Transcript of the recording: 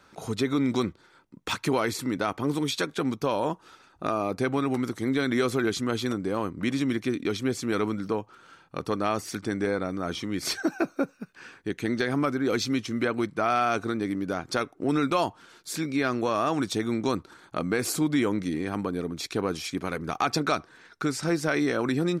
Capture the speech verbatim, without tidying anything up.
고재근 군 밖에 와 있습니다. 방송 시작 전부터 아, 대본을 보면서 굉장히 리허설 열심히 하시는데요. 미리 좀 이렇게 열심히 했으면 여러분들도 더 나았을 텐데라는 아쉬움이 있어요. 예, 굉장히 한마디로 열심히 준비하고 있다 그런 얘기입니다. 자, 오늘도 슬기양과 우리 재근군 아, 메소드 연기 한번 여러분 지켜봐 주시기 바랍니다. 아 잠깐 그 사이사이에 우리 현인